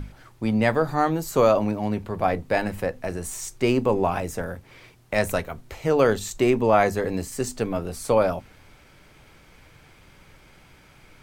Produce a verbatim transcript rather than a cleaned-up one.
We never harm the soil, and we only provide benefit as a stabilizer, as like a pillar stabilizer in the system of the soil.